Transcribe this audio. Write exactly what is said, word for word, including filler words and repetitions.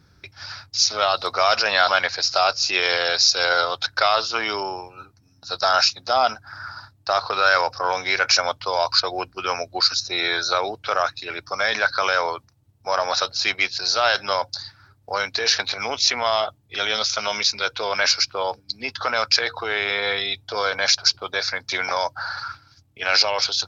Sva događanja, manifestacije se otkazuju za današnji dan, tako da evo prolongirat ćemo to ako što god bude u mogućnosti za utorak ili ponedjeljak, ali evo moramo sad svi biti zajedno u ovim teškim trenucima, jer jednostavno mislim da je to nešto što nitko ne očekuje i to je nešto što definitivno i nažalost što se